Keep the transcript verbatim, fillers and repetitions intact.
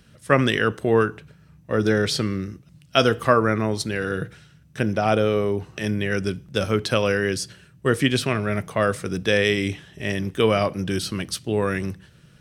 from the airport, or there are some other car rentals near Condado and near the, the hotel areas where if you just want to rent a car for the day and go out and do some exploring,